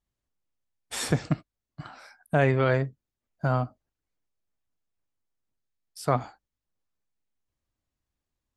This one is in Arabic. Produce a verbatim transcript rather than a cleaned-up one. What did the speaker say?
ايوه ايوه. اه. صح.